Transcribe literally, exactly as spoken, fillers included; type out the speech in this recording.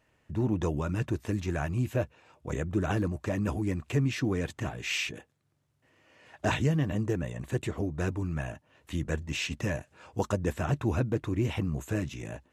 دور دوامات الثلج العنيفة ويبدو العالم كأنه ينكمش ويرتعش. أحيانا عندما ينفتح باب ما في برد الشتاء وقد دفعته هبة ريح مفاجئة